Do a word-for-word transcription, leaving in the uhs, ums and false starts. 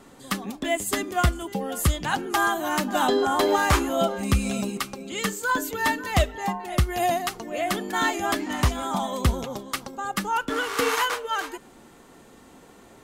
Besi mionu kursi na mahaga mawa yobi. Jesus when they bebere, when na yon na yo. Papa